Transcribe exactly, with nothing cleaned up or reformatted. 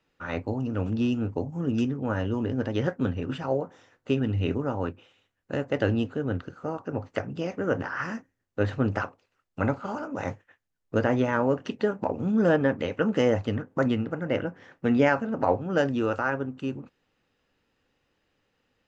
Ngoài của những động viên của huấn luyện viên nước ngoài luôn để người ta giải thích mình hiểu sâu á. Khi mình hiểu rồi, cái cái tự nhiên cái mình cứ có cái một cái cảm giác rất là đã, rồi xong mình tập, mà nó khó lắm bạn. Người ta giao cái kit đó bỗng lên nè, đẹp lắm kìa, nhìn nó ba nhìn nó đẹp lắm. Mình giao cái nó bỗng lên vừa tay bên kia